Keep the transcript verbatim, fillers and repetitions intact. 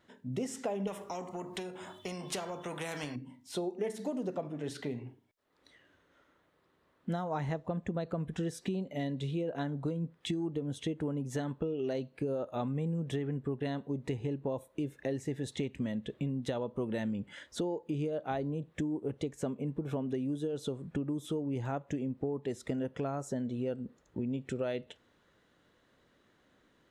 this kind of output in Java programming. So let's go to the computer screen. Now I have come to my computer screen, and here I'm going to demonstrate one example like uh, a menu driven program with the help of if else if statement in Java programming. So here I need to uh, take some input from the user. So to do so we have to import a scanner class, and here we need to write